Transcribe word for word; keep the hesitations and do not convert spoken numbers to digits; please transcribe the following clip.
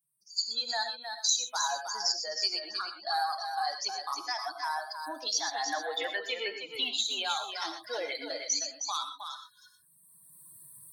一呢，去把自己的这个银行呃呃这个房贷把它固定下来呢，我觉得这个一定是要看个人的情况。